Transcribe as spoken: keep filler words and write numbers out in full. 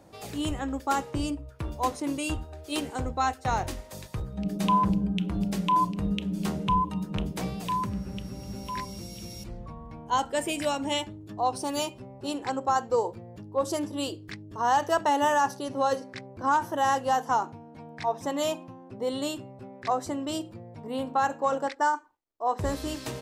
तीन अनुपात तीन, ऑप्शन डी तीन अनुपात चार। आपका सही जवाब है ऑप्शन ए तीन अनुपात दो। क्वेश्चन थ्री, भारत का पहला राष्ट्रीय ध्वज कहाँ फहराया गया था? Option A Delhi, option be green park Kolkata, option C